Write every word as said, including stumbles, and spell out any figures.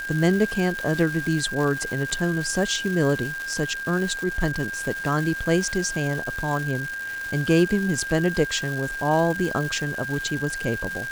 The mendicant uttered these words in a tone of such humility, such earnest repentance, that Gondy placed his hand upon him and gave him his benediction with all the unction of which he was capable.